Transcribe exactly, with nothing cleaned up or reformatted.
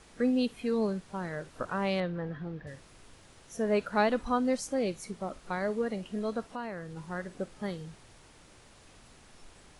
Bring me fuel and fire, for I am an hunger. So they cried upon their slaves, who brought firewood and kindled a fire in the heart of the plain.